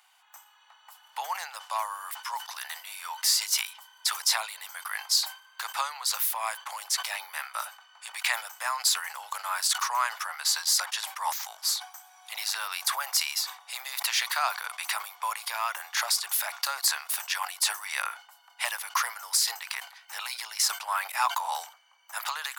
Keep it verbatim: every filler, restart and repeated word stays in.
Born in the borough of Brooklyn in New York City to Italian immigrants, Capone was a five-point gang member who became a bouncer in organized crime premises such as brothels. In his early twenties, he moved to Chicago, becoming bodyguard and trusted factotum for Johnny Torrio, head of a criminal syndicate illegally supplying alcohol and politically